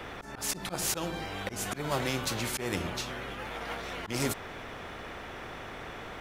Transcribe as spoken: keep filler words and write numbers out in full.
A situação é extremamente diferente. Me